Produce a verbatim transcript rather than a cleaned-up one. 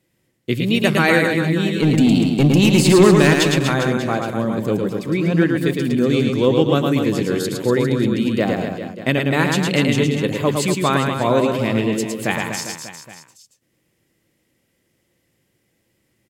If you need to hire, you need Indeed. Indeed is your matching and hiring platform with over three hundred fifty million global monthly visitors, according to Indeed data, and a matching engine that helps you find quality candidates fast.